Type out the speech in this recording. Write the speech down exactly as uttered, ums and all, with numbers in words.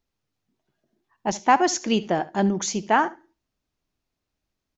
Estava escrita en occità.